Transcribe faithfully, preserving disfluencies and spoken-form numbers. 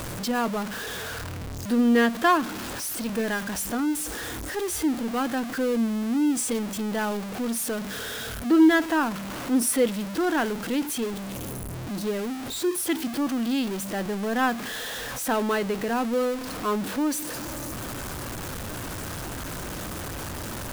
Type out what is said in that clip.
Degeaba. Dumneata, strigă Racastans, care se întreba dacă nu se întindea o cursă. Dumneata, un servitor al Lucreției? Eu sunt servitorul ei, este adevărat, sau mai degrabă am fost.